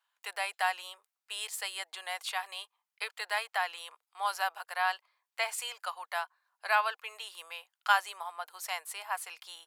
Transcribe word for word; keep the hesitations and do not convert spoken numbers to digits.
ابتدائی تعلیم پیر سید جنید شاہ نے ابتدائی تعلیم موضع بھکرال تحصیل کہوٹہ راولپنڈی ہی میں قاضی محمد حسین سے حاصل کی۔